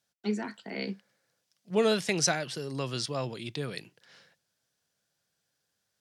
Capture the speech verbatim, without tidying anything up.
Exactly. One of the things I absolutely love as well, what you're doing,